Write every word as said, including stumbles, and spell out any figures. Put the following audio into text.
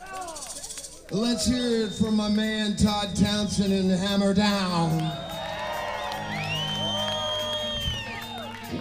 Let's hear it from my man Todd Townsend and Hammer Down.